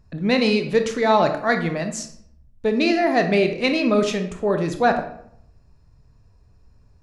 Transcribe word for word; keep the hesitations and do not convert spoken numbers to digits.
had many vitriolic arguments, but neither had made any motion toward his weapon.